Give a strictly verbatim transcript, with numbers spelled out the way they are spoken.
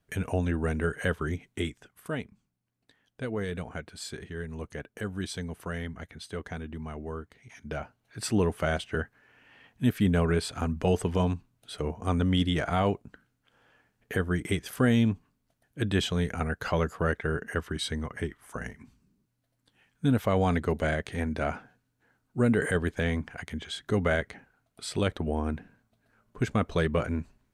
and only render every eighth frame. That way I don't have to sit here and look at every single frame. I can still kind of do my work, and uh, it's a little faster. And if you notice on both of them, so on the media out, every eighth frame, additionally on our color corrector, every single eighth frame. Then if I want to go back and uh, render everything, I can just go back, select one, push my play button,